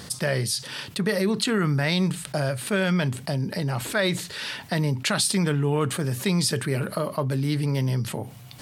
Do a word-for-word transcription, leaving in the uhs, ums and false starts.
days, to be able to remain uh, firm and, and in our faith and in trusting the Lord for the things that we are, are believing in Him for.